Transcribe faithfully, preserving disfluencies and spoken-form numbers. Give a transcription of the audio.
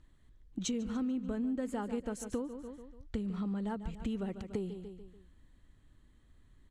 जेव्हा मी बंद जागेत असतो तेव्हा मला भीती वाटते.